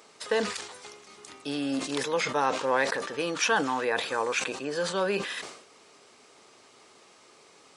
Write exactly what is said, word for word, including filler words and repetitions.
i izložba Projekat Vinča, novi arheološki izazovi.